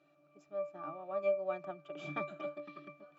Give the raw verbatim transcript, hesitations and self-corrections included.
Christmas ah, one one year go one time church